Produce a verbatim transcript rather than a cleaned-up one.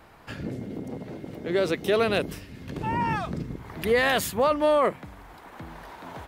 You guys are killing it. Yes, one more.